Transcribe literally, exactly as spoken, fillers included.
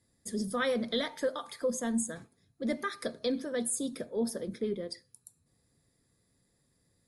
This was via an electro-optical sensor, with a backup infrared seeker also included.